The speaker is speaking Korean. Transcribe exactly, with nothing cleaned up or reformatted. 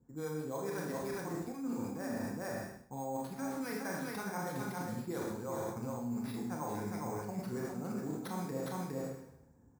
지금 여기서 여기서 거의 꼽는 건데, 네. 어, 기사수는 일단 이천사백삼십이 개였고요. 전용 데이터가 원래 통교에서는 오천대, 천대